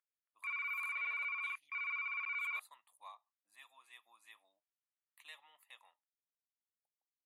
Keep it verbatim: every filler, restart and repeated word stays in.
rue Frère Héribaud, soixante-trois, zéro zéro zéro, Clermont-Ferrand.